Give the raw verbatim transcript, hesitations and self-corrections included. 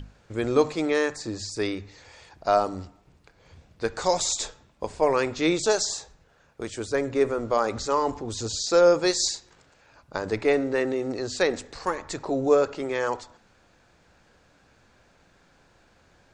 we've been looking at is the um, the cost of following Jesus, which was then given by examples of service, and again then in, in a sense practical working out